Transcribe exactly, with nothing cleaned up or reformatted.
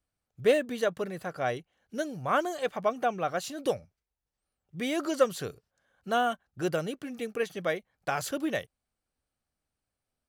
बे बिजाबफोरनि थाखाय नों मानो एफाबां दाम लागासिनो दं? बेयो गोजामसो ना गोदानै प्रिन्टिं प्रेसनिफ्राय दासो फैनाय?